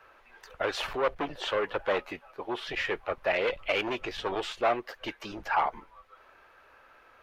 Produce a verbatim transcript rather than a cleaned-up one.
Als Vorbild soll dabei die russische Partei Einiges Russland gedient haben.